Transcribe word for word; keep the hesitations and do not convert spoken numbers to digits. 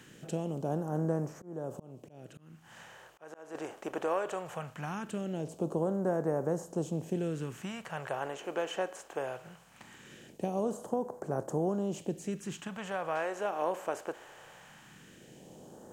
und einen anderen Schüler von Platon. Also die, die Bedeutung von Platon als Begründer der westlichen Philosophie kann gar nicht überschätzt werden. Der Ausdruck platonisch bezieht sich typischerweise auf was